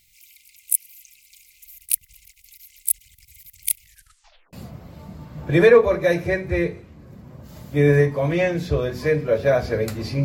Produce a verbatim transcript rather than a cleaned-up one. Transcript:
Primero porque hay gente que desde el comienzo del centro, allá hace veinticinco